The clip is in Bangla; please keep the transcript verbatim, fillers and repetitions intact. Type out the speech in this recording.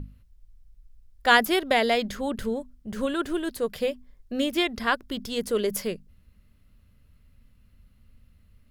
কাজের বেলায় ঢু ঢু, ঢুলু ঢুলু চোখে নিজের ঢাক পিটিয়ে চলেছে।